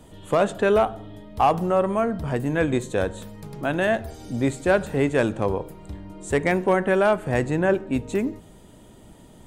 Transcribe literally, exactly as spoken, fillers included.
First है abnormal भाजिनल discharge माने discharge हो चलथबो। सेकेंड पॉइंट है भाजिनल इचिंग।